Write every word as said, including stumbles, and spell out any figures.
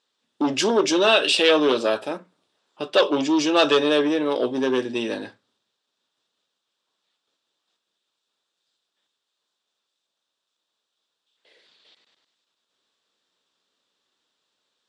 Ucu ucuna şey alıyor zaten. Hatta ucu ucuna denilebilir mi? O bile belli değil hani.